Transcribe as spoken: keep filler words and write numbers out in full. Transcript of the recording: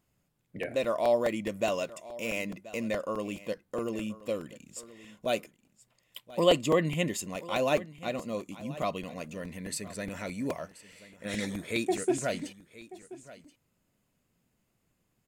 yeah. that are already developed and in their early th- early thirties. Like, or like Jordan Henderson. Like, I like, I don't know, you probably don't like Jordan Henderson because I know how you are. And I know you hate, you probably,